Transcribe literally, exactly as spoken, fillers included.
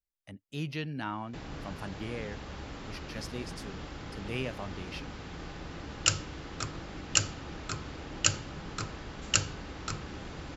an agent noun from fundeer, which translates to to lay a foundation.